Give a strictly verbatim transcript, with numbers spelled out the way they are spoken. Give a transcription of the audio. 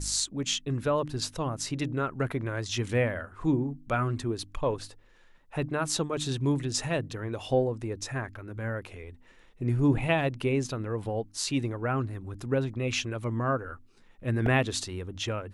which enveloped his thoughts, he did not recognize Javert, who, bound to his post, had not so much as moved his head during the whole of the attack on the barricade, and who had gazed on the revolt seething around him with the resignation of a martyr and the majesty of a judge.